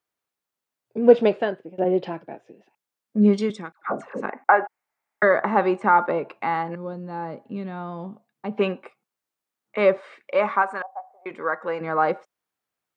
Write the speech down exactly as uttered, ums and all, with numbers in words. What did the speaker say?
Which makes sense because I did talk about suicide. You do talk about suicide. A, a heavy topic, and one that, you know, I think if it hasn't affected you directly in your life,